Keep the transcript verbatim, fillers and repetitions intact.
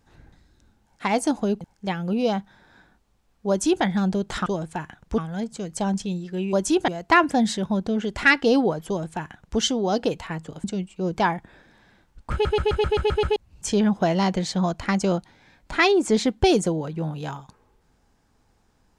孩子回两个月，我基本上都躺做饭，不躺了就将近一个月。我基本大部分时候都是他给我做饭，不是我给他做饭，就有点亏亏亏亏亏亏亏亏。其实回来的时候，他就他一直是背着我用药。